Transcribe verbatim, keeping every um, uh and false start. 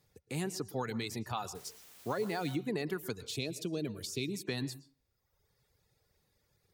and support amazing causes. Right now, you can enter for the chance to win a Mercedes-Benz